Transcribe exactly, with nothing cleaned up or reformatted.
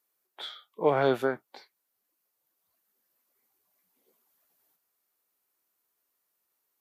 אוהבת.